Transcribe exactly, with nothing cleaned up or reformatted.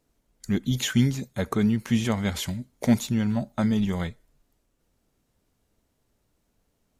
Le X-Wing a connu plusieurs versions, continuellement améliorées.